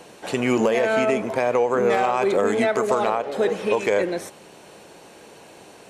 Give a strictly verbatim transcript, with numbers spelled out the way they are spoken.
Can you lay no, a heating pad over it no, or not, we, or we you prefer not? Put heat okay. in the